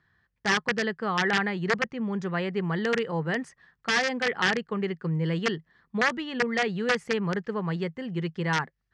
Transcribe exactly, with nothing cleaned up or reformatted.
தாக்குதலுக்கு ஆளான இருபத்தி மூன்று வயது மல்லோரி ஓவன்ஸ் காயங்கள் ஆறிக் கொண்டிருக்கும் நிலையில் மோபியிலுள்ள யுஎஸ்ஏ மருத்துவ மையத்தில் இருக்கிறார்.